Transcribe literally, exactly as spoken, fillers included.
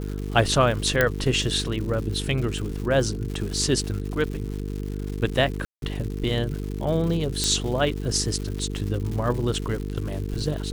I saw him surreptitiously rub his fingers with resin to assist in the gripping, but that could have been only of slight assistance to the marvelous grip the man possessed.